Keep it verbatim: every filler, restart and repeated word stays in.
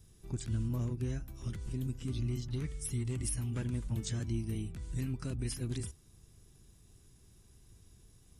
कुछ लंबा हो गया और फिल्म की रिलीज डेट सीधे दिसंबर में पहुंचा दी गई। फिल्म का बेसब्री